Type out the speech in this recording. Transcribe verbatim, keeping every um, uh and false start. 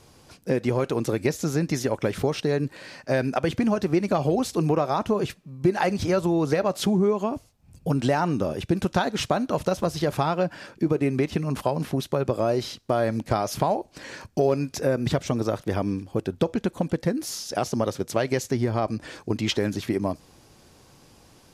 die heute unsere Gäste sind, die sich auch gleich vorstellen. Ähm, aber ich bin heute weniger Host und Moderator. Ich bin eigentlich eher so selber Zuhörer und Lernender. Ich bin total gespannt auf das, was ich erfahre über den Mädchen- und Frauenfußballbereich beim K S V. Und ähm, ich habe schon gesagt, wir haben heute doppelte Kompetenz. Das erste Mal, dass wir zwei Gäste hier haben und die stellen sich wie immer